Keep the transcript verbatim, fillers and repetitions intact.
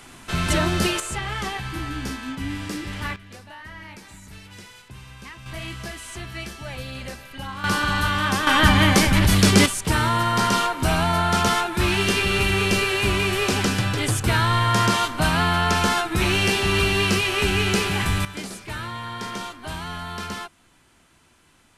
Don't be sad, pack your bags, Cathay Pacific way to fly. Discovery, Discovery, Discovery.